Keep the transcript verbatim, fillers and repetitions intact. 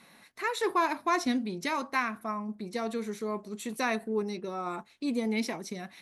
他是花花钱比较大方，比较就是说不去在乎那个一点点小钱。